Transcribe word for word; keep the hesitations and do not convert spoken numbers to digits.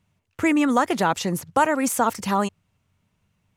premium luggage options, buttery soft Italian